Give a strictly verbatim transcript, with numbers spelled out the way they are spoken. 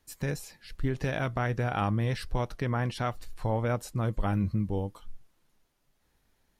Als letztes spielte er bei der Armeesportgemeinschaft Vorwärts Neubrandenburg.